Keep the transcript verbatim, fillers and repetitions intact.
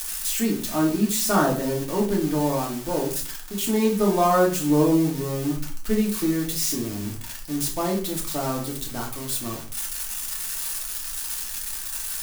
street on each side and an open door on both, which made the large, low room pretty clear to see in, in spite of clouds of tobacco smoke.